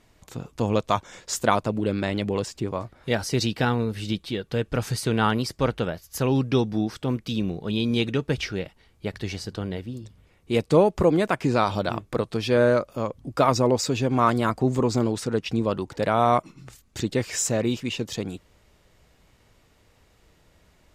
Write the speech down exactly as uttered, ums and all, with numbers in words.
tohle ta ztráta bude méně bolestivá. Já si říkám vždyť, to je profesionální sportovec. Celou dobu v tom týmu o něj někdo pečuje. Jak to, že se to neví? Je to pro mě taky záhada, hmm. protože uh, ukázalo se, že má nějakou vrozenou srdeční vadu, která při těch sériích vyšetření